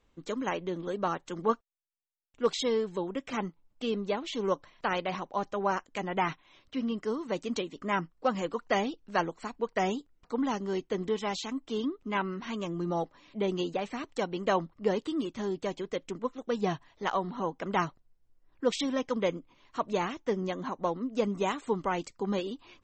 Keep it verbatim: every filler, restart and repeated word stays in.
chống lại đường lưỡi bò Trung Quốc. Luật sư Vũ Đức Khanh, kiêm giáo sư luật tại Đại học Ottawa, Canada, chuyên nghiên cứu về chính trị Việt Nam, quan hệ quốc tế và luật pháp quốc tế, cũng là người từng đưa ra sáng kiến năm hai nghìn không trăm mười một đề nghị giải pháp cho Biển Đông, gửi kiến nghị thư cho Chủ tịch Trung Quốc lúc bấy giờ là ông Hồ Cẩm Đào. Luật sư Lê Công Định, học giả từng nhận học bổng danh giá Fulbright của Mỹ